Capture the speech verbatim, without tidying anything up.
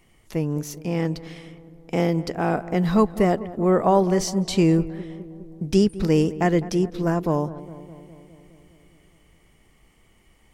things, and and uh, and hope that we're all listened to deeply at a deep level.